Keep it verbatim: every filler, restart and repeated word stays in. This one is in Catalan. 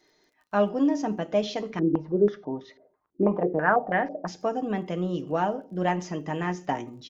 Algunes en pateixen canvis bruscos, mentre que d'altres es poden mantenir igual durant centenars d'anys.